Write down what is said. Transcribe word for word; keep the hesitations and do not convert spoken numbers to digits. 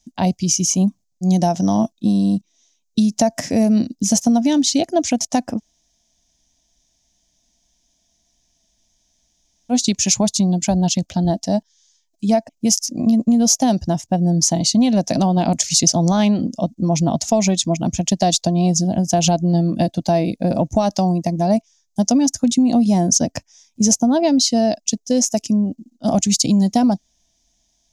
I P C C niedawno i, i tak um, zastanawiałam się, jak na przykład tak w przyszłości na przykład naszej planety, jak jest nie, niedostępna w pewnym sensie. Nie dlatego, no ona oczywiście jest online, o, można otworzyć, można przeczytać, to nie jest za żadnym tutaj opłatą i tak dalej. Natomiast chodzi mi o język. I zastanawiam się, czy ty z takim, no, oczywiście inny temat,